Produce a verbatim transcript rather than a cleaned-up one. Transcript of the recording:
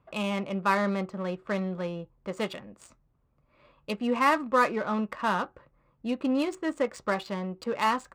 and environmentally friendly decisions. If you have brought your own cup, you can use this expression to ask